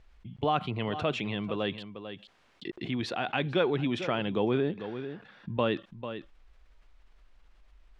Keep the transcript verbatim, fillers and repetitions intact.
blocking him or touching him, but like, but like he was. I, I got what he was trying to go with it, but but